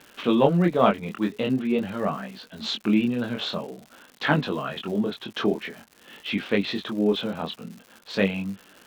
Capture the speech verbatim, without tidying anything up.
for long regarding it with envy in her eyes and spleen in her soul, tantalized almost to torture, she faces towards her husband, saying,